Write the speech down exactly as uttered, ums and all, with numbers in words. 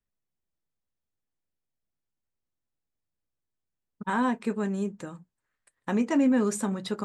Ah, qué bonito. A mí también me gusta mucho